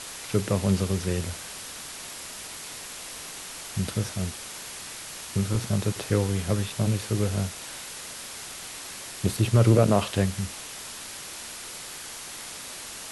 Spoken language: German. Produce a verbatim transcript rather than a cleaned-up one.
stirbt auch unsere Seele. Interessant. Interessante Theorie, habe ich noch nicht so gehört. Müsste ich mal drüber nachdenken.